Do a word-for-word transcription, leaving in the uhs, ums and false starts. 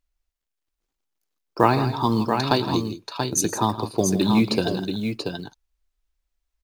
Brian hung tightly as the car performed a U-turn.